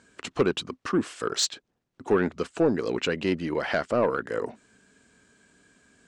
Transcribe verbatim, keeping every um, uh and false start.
to put it to the proof first, according to the formula which I gave you a half hour ago.